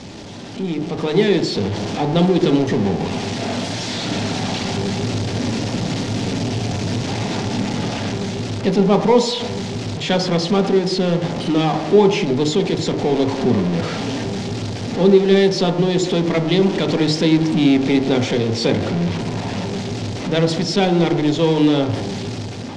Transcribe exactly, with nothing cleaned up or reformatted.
и поклоняются одному и тому же Богу. Этот вопрос сейчас рассматривается на очень высоких церковных уровнях. Он является одной из той проблем, которая стоит и перед нашей церковью. Даже специально организована